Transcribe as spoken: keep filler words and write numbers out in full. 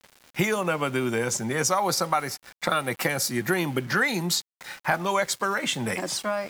He'll never do this. And there's always somebody trying to cancel your dream. But dreams have no expiration dates. That's right.